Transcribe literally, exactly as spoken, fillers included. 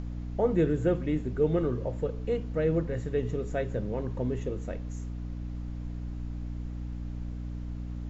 On the reserve list, the government will offer eight private residential sites and one commercial sites.